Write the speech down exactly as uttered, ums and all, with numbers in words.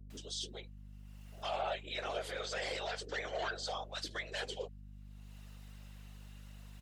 This was sweet. Uh, you know, if it was like, hey, let's bring horns on, let's bring, that's what